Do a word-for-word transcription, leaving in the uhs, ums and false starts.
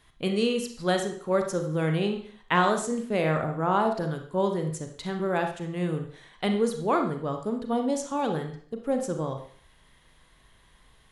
In these pleasant courts of learning, Alison Fair arrived on a golden September afternoon and was warmly welcomed by Miss Harland, the principal.